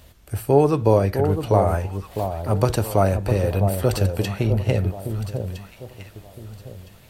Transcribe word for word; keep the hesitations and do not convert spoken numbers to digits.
Before the boy could reply, a butterfly appeared and fluttered between him.